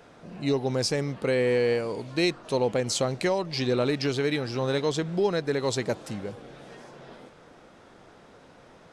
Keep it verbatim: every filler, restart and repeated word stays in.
Io, come sempre ho detto, lo penso anche oggi, della legge Severino ci sono delle cose buone e delle cose cattive.